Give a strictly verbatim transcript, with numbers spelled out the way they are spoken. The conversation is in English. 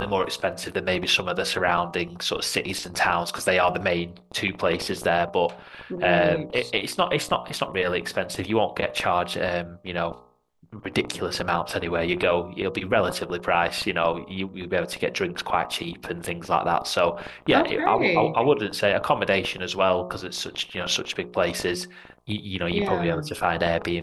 more expensive than maybe some of the surrounding sort of cities and towns because they are the main two places there. But um, right. it, it's not it's not it's not really expensive. You won't get charged, um, you know, ridiculous amounts anywhere you go. It'll be relatively priced. You know, you, you'll be able to get drinks quite cheap and things like that. So yeah, okay. it, I, I, I wouldn't say accommodation as well because it's such you know such big places. You, you know, you're yeah. probably able to find Airbnb